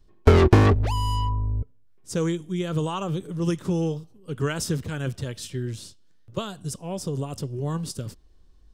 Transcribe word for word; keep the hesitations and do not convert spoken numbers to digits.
So we, we have a lot of really cool, aggressive kind of textures, but there's also lots of warm stuff.